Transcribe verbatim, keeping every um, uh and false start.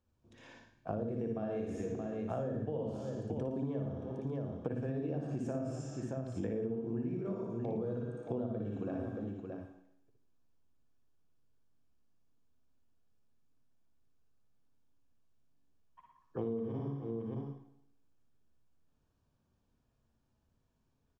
A ver qué te parece, parece. A ver, vos, a ver, vos, tu opinión, tu opinión. ¿Preferirías quizás, quizás leer un libro o ver una película? Una película. Uh-huh, uh-huh.